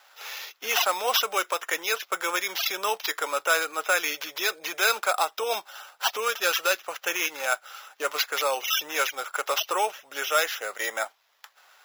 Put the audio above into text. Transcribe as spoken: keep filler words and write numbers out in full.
И, само собой, под конец поговорим с синоптиком Натальей Диденко о том, стоит ли ожидать повторения, я бы сказал, снежных катастроф в ближайшее время.